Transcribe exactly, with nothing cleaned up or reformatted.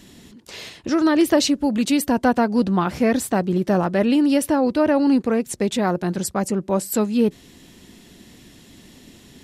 Jurnalista și publicistă Tata Gutmacher, stabilită la Berlin, este autoarea unui proiect special pentru spațiul post-sovietic.